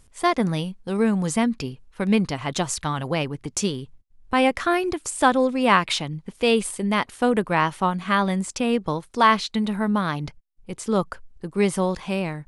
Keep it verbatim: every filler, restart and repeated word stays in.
Suddenly, the room was empty, for Minta had just gone away with the tea. By a kind of subtle reaction, the face in that photograph on Hallin's table flashed into her mind. Its look, the grizzled hair,